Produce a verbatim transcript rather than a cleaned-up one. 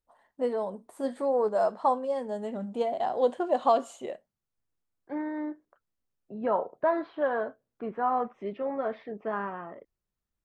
那种自助的泡面的那种店呀？我特别好奇。嗯，有，但是比较集中的是在